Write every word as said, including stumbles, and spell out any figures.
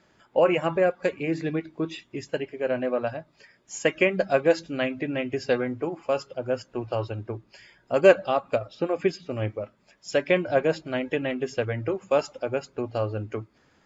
और यहाँ पे आपका एज लिमिट कुछ इस तरीके का रहने वाला है, second August nineteen ninety seven to first August two thousand to. अगर आपका, सुनो फिर से सुनो एक बार, second August nineteen ninety seven to first August two thousand to